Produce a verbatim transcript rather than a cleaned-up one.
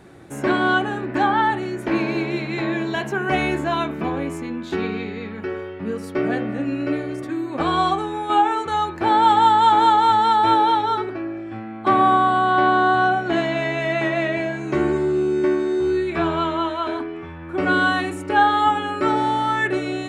Son of God is here. Let's raise our voice in cheer. We'll spread the news to all the world. Oh, come. Alleluia. Christ our